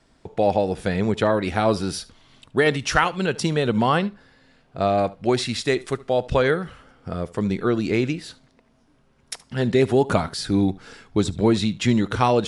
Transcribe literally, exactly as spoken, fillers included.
Football Hall of Fame, which already houses Randy Troutman, a teammate of mine, uh, Boise State football player uh, from the early eighties, and Dave Wilcox, who was a Boise Junior College